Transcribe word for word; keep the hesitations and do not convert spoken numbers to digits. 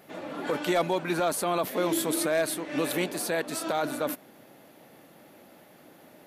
porque a mobilização ela foi um sucesso nos vinte e sete estados da